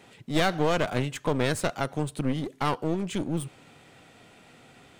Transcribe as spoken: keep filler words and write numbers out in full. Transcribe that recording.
E agora a gente começa a construir aonde os